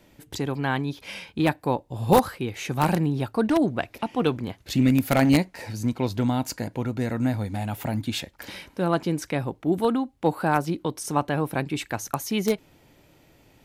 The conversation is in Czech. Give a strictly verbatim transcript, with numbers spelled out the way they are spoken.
v přirovnáních jako hoch je švarný jako doubek a podobně. Příjmení Franěk vzniklo z domácké podoby rodného jména František. To je latinského původu, pochází od svatého Františka z Asízy.